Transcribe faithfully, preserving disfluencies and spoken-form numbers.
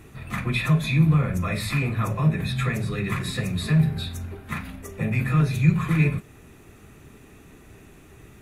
which helps you learn by seeing how others translated the same sentence. And because you create